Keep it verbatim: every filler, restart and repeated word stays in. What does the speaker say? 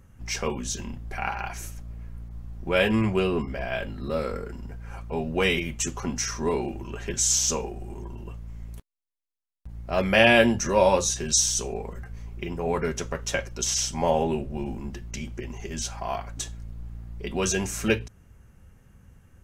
chosen path. When will man learn a way to control his soul? A man draws his sword in order to protect the small wound deep in his heart. It was inflicted